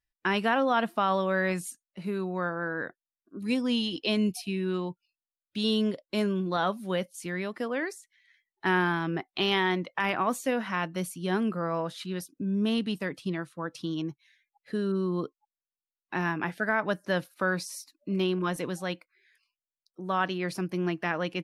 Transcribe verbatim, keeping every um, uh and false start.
I got a lot of followers who were really into being in love with serial killers. Um, and I also had this young girl, she was maybe thirteen or fourteen, who, um, I forgot what the first name was. It was like Lottie or something like that. Like it,